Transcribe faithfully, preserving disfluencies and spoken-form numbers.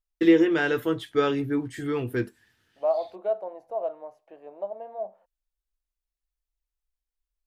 accéléré, mais à la fin, tu peux arriver où tu veux, en fait. Bah, en tout cas, ton histoire, elle m'inspire énormément.